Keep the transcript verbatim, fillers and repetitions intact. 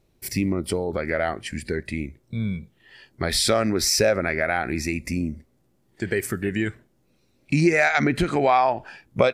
fifteen months old, I got out and she was thirteen. Mm. My son was seven, I got out and he's eighteen. Did they forgive you? Yeah, I mean, it took a while, but